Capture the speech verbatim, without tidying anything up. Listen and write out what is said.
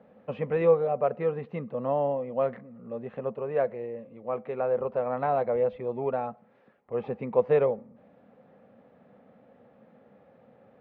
No, siempre digo que cada partido es distinto, ¿no? Igual lo dije el otro día, que igual que la derrota de Granada, que había sido dura por ese cinco cero,